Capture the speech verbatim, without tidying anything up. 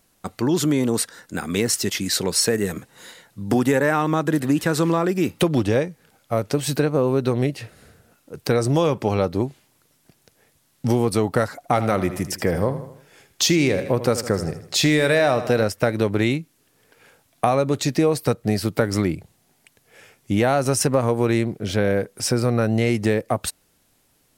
a plus mínus na mieste číslo sedem. Bude Real Madrid víťazom La Ligy? To bude. A to si treba uvedomiť, teraz z môjho pohľadu, v úvodzovkách analytického, či je, otázka znie, či je Real teraz tak dobrý, alebo či tí ostatní sú tak zlí. Ja za seba hovorím, že sezóna nejde absolútne